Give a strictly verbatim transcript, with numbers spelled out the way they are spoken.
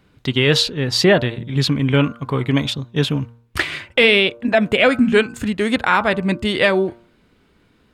D G S øh, ser det ligesom en løn at gå i gymnasiet, S U'en? Øh, jamen, det er jo ikke en løn, fordi det er jo ikke et arbejde, men det er jo